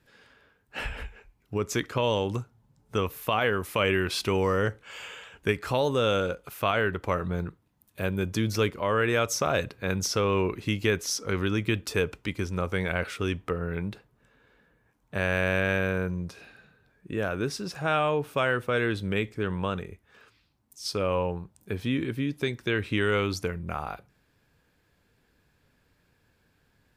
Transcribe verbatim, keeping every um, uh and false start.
what's it called? The firefighter store. They call the fire department and the dude's like already outside. And so he gets a really good tip because nothing actually burned. And yeah, this is how firefighters make their money. So if you if you think they're heroes, they're not.